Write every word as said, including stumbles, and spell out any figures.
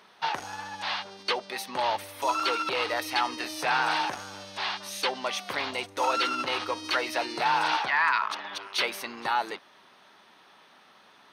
Dopest motherfucker, yeah, that's how I'm designed. So much cream, they thought a nigga praise a lie. Yeah. Chasing knowledge.